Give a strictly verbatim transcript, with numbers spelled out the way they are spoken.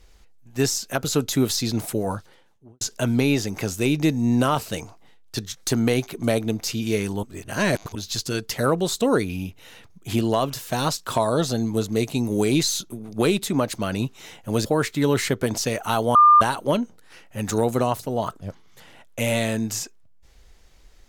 This episode two of season four was amazing because they did nothing to to make Magnum T A look. It was just a terrible story. He, he loved fast cars and was making way, way too much money and was a Porsche dealership and say, I want that one, and drove it off the lot. Yep. And